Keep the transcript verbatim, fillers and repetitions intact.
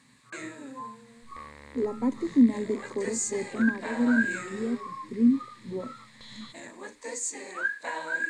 La parte final del coro fue tomada de la melodía de Dream World.